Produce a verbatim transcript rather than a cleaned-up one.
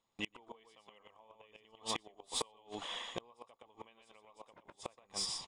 you go away somewhere on holidays, you want to see what was sold in the last couple of minutes or the last couple of seconds.